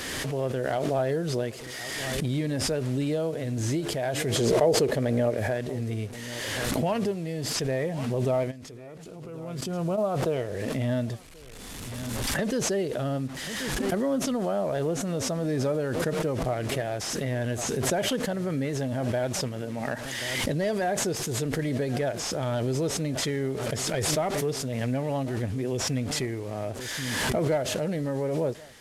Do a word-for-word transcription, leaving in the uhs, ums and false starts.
A couple other outliers like Unisud Leo and Zcash, which is also coming out ahead in the quantum news today. We'll dive into that. I hope everyone's doing well out there. And I have to say, um, every once in a while, I listen to some of these other crypto podcasts, and it's it's actually kind of amazing how bad some of them are. And they have access to some pretty big guests. Uh, I was listening to, I, I stopped listening. I'm no longer going to be listening to, uh, oh gosh, I don't even remember what it was.